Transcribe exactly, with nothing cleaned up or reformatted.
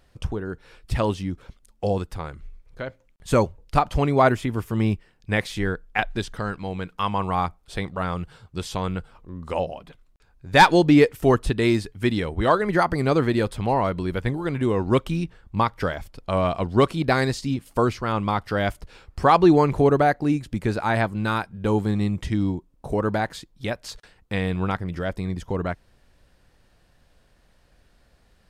Twitter tells you all the time. Okay, so top twenty wide receiver for me next year at this current moment, Amon-Ra Saint Brown, the Sun God. That will be it for today's video. We are going to be dropping another video tomorrow, I believe. I think we're going to do a rookie mock draft, uh, a rookie dynasty first round mock draft, probably one quarterback leagues because I have not dove into quarterbacks yet, and we're not going to be drafting any of these quarterbacks.